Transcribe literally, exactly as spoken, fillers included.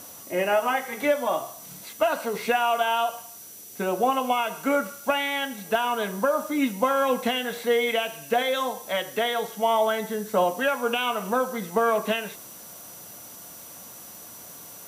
And I'd like to give a special shout out to one of my good friends down in Murfreesboro, Tennessee. That's Dale at Dale Small Engine. So if you're ever down in Murfreesboro, Tennessee,